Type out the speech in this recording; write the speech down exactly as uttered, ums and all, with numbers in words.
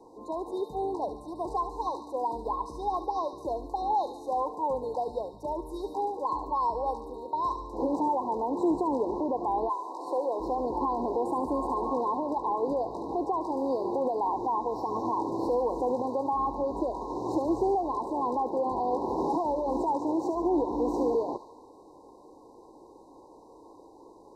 周肌肤累积的伤害，就让雅诗兰黛全方位修复你的眼周肌肤老化问题吧。平常我还蛮注重眼部的保养，所以有时候你看很多三 C 产品啊，或者熬夜，会造成你眼部的老化或伤害，所以我在这边跟大家推荐全新的雅诗兰黛 D N A 特润再生修护眼部系列。